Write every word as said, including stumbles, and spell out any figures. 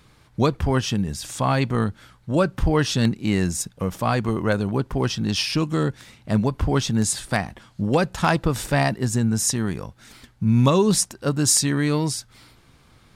What portion is fiber? What portion is, or fiber rather, what portion is sugar and what portion is fat? What type of fat is in the cereal? Most of the cereals